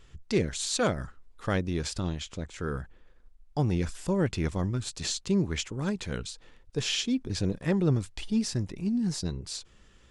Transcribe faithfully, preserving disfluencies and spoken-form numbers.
"Dear sir," cried the astonished lecturer, "on the authority of our most distinguished writers, the sheep is an emblem of peace and innocence."